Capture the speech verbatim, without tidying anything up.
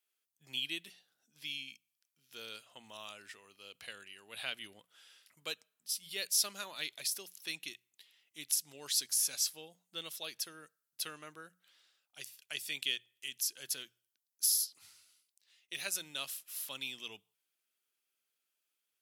needed the the homage or the parody or what have you. But yet somehow I, I still think it it's more successful than A Flight to to Remember. I th- I think it it's it's a it has enough funny little